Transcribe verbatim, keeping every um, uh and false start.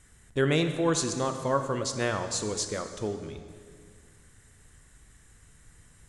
Their main force is not far from us now, so a scout told me.